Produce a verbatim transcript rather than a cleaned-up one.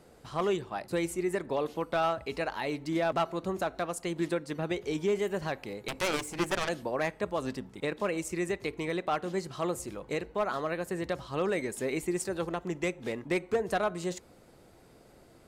ভালোই হয়। তো এই সিরিজের গল্পটা, এটার আইডিয়া বা প্রথম চারটা পাঁচটা এপিসোড যেভাবে এগিয়ে যেতে থাকে, এটা এই সিরিজের অনেক বড় একটা পজিটিভ দিক। এরপর এই সিরিজের টেকনিক্যালি পার্টও বেশ ভালো ছিল। এরপর আমার কাছে যেটা ভালো লেগেছে, এই সিরিজটা যখন আপনি দেখবেন দেখবেন যারা বিশেষ